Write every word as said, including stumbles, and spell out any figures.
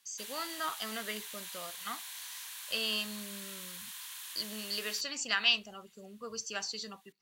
il secondo è uno per il contorno. E, um, le persone si lamentano perché comunque questi vassoi sono più